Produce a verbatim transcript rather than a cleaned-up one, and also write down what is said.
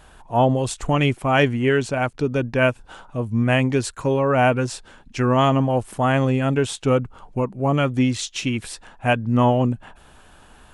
Almost twenty-five years after the death of Mangus Coloradus, Geronimo finally understood what one of these chiefs had known